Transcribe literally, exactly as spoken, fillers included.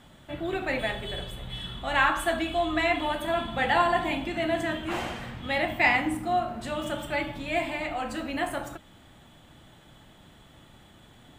पूरे परिवार की तरफ से। और आप सभी को मैं बहुत सारा बड़ा वाला थैंक यू देना चाहती हूँ, मेरे फैंस को जो सब्सक्राइब किए हैं और जो बिना सब्सक्राइब